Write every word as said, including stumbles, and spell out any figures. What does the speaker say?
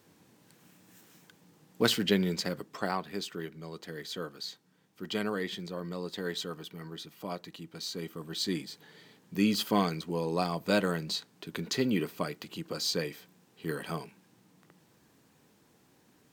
West Virginians have a proud history of military service. For generations, our military service members have fought to keep us safe overseas. These funds will allow veterans to continue to fight to keep us safe here at home.